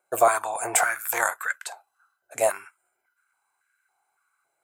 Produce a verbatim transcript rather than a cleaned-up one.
viable, and try VeraCrypt. Again,